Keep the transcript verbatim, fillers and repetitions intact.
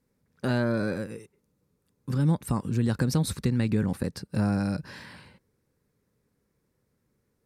Euh, vraiment, enfin, je vais le dire comme ça, on se foutait de ma gueule en fait. Euh,